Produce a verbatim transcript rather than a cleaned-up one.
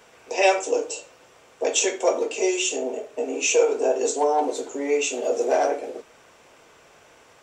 pamphlet by Chick Publication, and he showed that Islam was a creation of the Vatican.